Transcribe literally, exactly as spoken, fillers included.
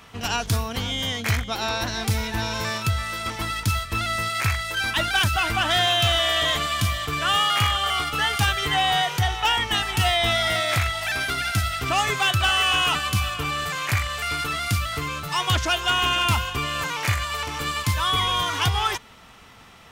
غاتوني بأمينة ¡Ahí pasa, paje! ¡No! ¡Delva, mire! ¡Delvana, mire! ¡Soy banda! ¡Oh, mashallah!